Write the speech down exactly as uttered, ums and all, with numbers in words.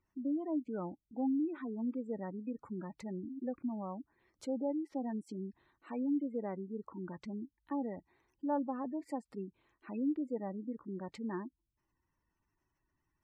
बे रायजोआव गंनै हायुं गेजेरारि बिरखं गाथोन लखनऊआव चौधारी चरण सिंह हायुं गेजेरारि बिरखं गाथोन आरो लाल बाहादुर शास्त्री हायुं गेजेरारि बिरखं गाथोनआ